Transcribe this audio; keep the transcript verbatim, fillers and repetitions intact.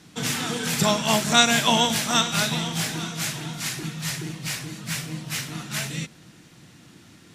تا آخر عمر علی